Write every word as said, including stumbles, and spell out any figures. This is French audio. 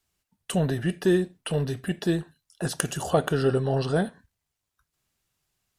Ton député, ton député, est-ce que tu crois que je le mangerai?